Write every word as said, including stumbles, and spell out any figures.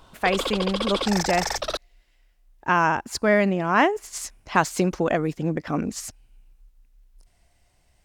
facing, looking death uh, square in the eyes, how simple everything becomes.